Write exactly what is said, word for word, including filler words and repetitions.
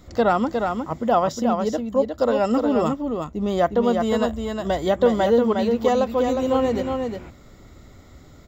කරාම කරාම අපිට අවශ්‍ය විදිහට ප්‍රොප් කරගන්න පුළුවන් පුළුවන්. ඉතින් මේ යටම තියෙන යට මැද පොඩි කැලක් වගේ තියෙනව නේද?